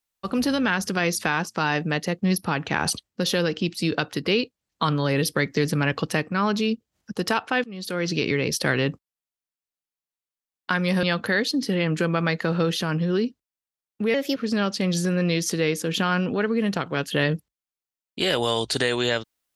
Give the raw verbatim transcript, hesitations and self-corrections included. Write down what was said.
Welcome to the Mass Device Fast five MedTech News Podcast, the show that keeps you up to date on the latest breakthroughs in medical technology with the top five news stories to get your day started. I'm your host, Neil Kirsch, and today I'm joined by my co-host, Sean Hooley. We have a few personnel changes in the news today. So, Sean, what are we going to talk about today? Yeah, well, today we have